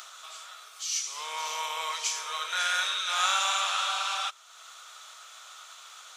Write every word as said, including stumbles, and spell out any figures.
شکر لله